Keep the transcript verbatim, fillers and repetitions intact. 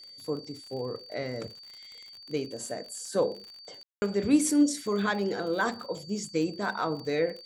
forty-four uh, data sets. So one of the reasons for having a lack of this data out there